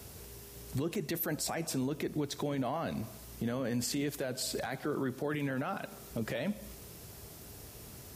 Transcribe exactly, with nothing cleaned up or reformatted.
look at different sites and look at what's going on, you know, and see if that's accurate reporting or not, okay?